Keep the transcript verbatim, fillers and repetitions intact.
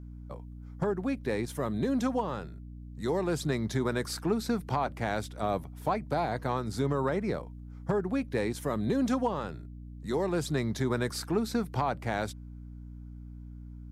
Heard weekdays from noon to one. You're listening to an exclusive podcast of Fight Back on Zoomer Radio. Heard weekdays from noon to one. You're listening to an exclusive podcast